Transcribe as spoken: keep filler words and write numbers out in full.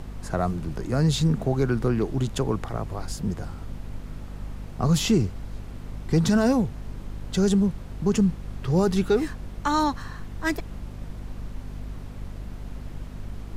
사람들도 연신 고개를 돌려 우리 쪽을 바라보았습니다. 아가씨, 괜찮아요? 제가 좀 뭐 뭐 좀 도와드릴까요? 아, 아니